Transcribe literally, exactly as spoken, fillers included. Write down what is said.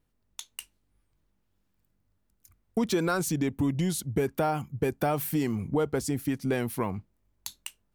Uche Nancy dey produce beta beta film wey person fit learn from.